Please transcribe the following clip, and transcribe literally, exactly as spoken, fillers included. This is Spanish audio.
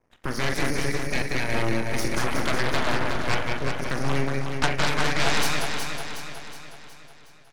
Pues ya se dice que si estás muy